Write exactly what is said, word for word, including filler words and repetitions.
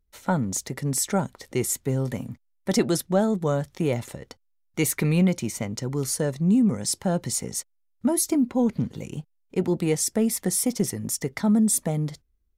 funds to construct this building, but it was well worth the effort. This community centre will serve numerous purposes. Most importantly, it will be a space for citizens to come and spend